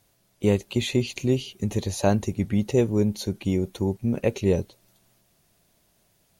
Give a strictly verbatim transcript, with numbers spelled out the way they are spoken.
Erdgeschichtlich interessante Gebiete wurden zu Geotopen erklärt.